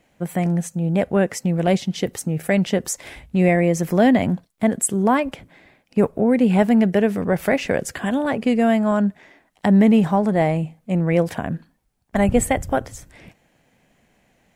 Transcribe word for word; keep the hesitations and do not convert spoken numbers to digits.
the things, new networks, new relationships, new friendships, new areas of learning. And it's like you're already having a bit of a refresher. It's kind of like you're going on a mini holiday in real time. And I guess that's what